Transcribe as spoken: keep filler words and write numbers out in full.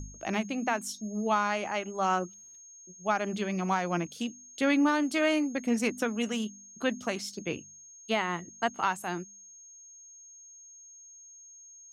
And I think that's why I love what I'm doing and why I want to keep doing what I'm doing, because it's a really good place to be. Yeah, that's awesome.